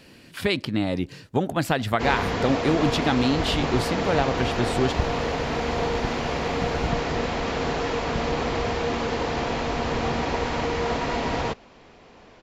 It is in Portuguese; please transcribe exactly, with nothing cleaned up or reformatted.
Fake Nery. Vamos começar devagar? Então, eu antigamente, eu sempre olhava para as pessoas...